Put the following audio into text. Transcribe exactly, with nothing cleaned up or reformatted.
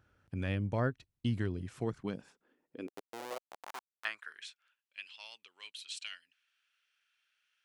And they embarked eagerly forthwith, and anchors, and hauled the ropes astern.